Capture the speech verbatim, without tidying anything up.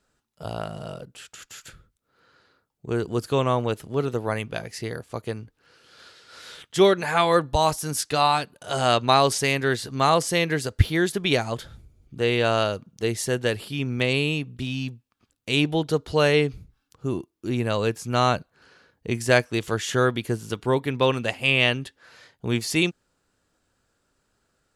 Uh, what's going on with, what are the running backs here? Fucking Jordan Howard, Boston Scott, uh, Miles Sanders. Miles Sanders appears to be out. They uh they said that he may be able to play. Who you know, it's not exactly for sure because it's a broken bone in the hand, and we've seen